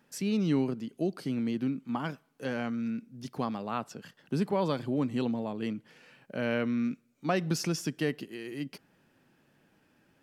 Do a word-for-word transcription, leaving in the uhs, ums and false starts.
senioren die ook gingen meedoen, maar um, die kwamen later. Dus ik was daar gewoon helemaal alleen. Um, maar ik besliste, kijk, ik...